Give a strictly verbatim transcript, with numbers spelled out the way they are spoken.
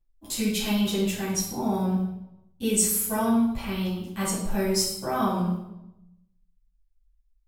to change and transform is from pain as opposed from